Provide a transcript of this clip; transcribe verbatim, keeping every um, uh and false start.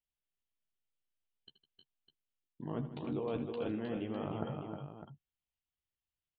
مواد لغة ألماني ما